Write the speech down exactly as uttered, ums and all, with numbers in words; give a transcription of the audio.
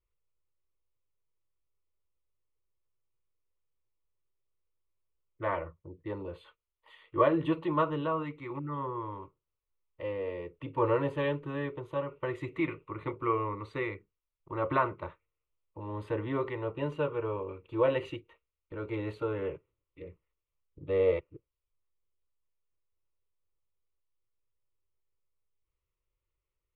Claro, entiendo eso. Igual yo estoy más del lado de que uno, eh, tipo, no necesariamente debe pensar para existir. Por ejemplo, no sé, una planta, como un ser vivo que no piensa, pero que igual existe. Creo que eso de, de, de-